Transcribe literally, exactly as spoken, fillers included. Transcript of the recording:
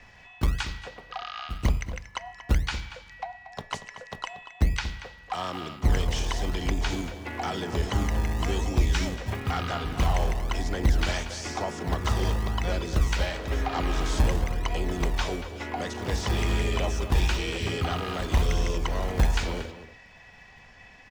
I'm the Grinch, send a new who. I live in who, live who is you. I got a dog, his name is Max. He called for my club, that is a fact. I was a snow, ain't in no coat. Max put that sled off with they head. I don't like love, I don't like fun.